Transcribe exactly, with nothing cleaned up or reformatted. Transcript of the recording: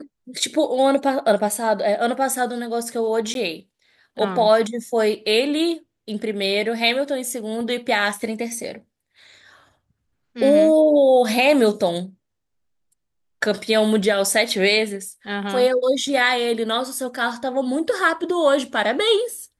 Tipo, o ano, pa- ano passado, é, ano passado um negócio que eu odiei. O Ah, pódio foi ele em primeiro, Hamilton em segundo e Piastri em terceiro. uhum, O Hamilton, campeão mundial sete vezes, foi aham. elogiar ele. Nossa, o seu carro estava muito rápido hoje, parabéns.